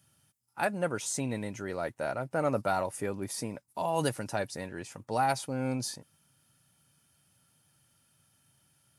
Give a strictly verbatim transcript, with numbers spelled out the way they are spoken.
I've never seen an injury like that. I've been on the battlefield. We've seen all different types of injuries, from blast wounds,